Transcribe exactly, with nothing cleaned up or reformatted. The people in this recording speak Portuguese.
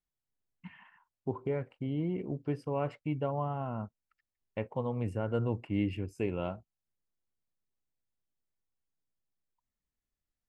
Porque aqui o pessoal acha que dá uma economizada no queijo, sei lá.